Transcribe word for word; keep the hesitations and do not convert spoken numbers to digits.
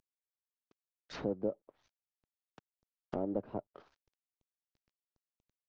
تصدق عندك حق.